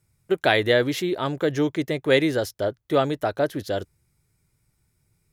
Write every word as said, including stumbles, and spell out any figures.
कायद्याविशीं आमकां ज्यो कितें क्वेरीज आसतात त्यो आमी ताकाच विचारतात